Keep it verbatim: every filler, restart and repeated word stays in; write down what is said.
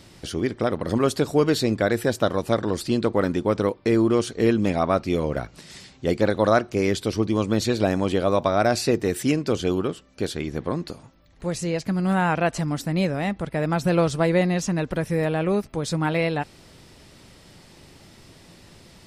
Subir, claro. Por ejemplo, este jueves se encarece hasta rozar los ciento cuarenta y cuatro euros el megavatio hora. Y hay que recordar que estos últimos meses la hemos llegado a pagar a setecientos euros, que se dice pronto. Pues sí, es que menuda racha hemos tenido, ¿eh? Porque además de los vaivenes en el precio de la luz, pues súmale la